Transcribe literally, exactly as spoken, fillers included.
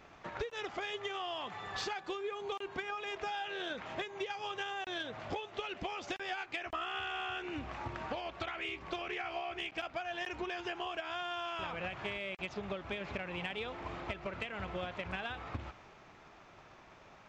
Tinerfeño sacudió un golpeo letal en diagonal junto al poste de Ackerman. Otra victoria agónica para el Hércules de Mora. La verdad que, que es un golpeo extraordinario. El portero no puede hacer nada.